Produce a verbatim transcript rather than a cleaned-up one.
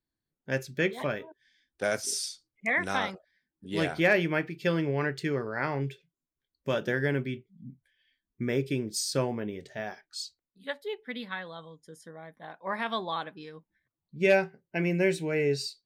That's a big yeah. fight. That's terrifying. Not, yeah. Like, yeah, you might be killing one or two around, but they're going to be making so many attacks. You have to be pretty high level to survive that, or have a lot of you. Yeah, I mean, there's ways.